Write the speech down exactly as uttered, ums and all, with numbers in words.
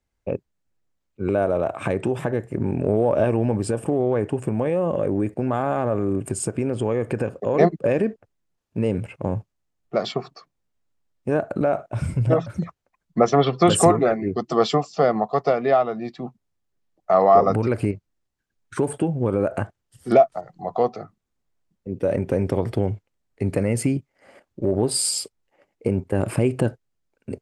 لا لا لا، هيتوه حاجة ك- وهو أهله هما بيسافروا وهو هيتوه في المية، ويكون معاه على ال... في السفينة صغير كده قارب النمر. قارب. نمر، اه. لا شفته. لا لا لا. شفته بس ما شفتوش بس بقول كله، لك يعني ايه، كنت بشوف مقاطع ليه على اليوتيوب او على بقول التيك لك توك. ايه، شفته ولا لا؟ لا، مقاطع. انت انت انت غلطان، انت ناسي. وبص، انت فايتك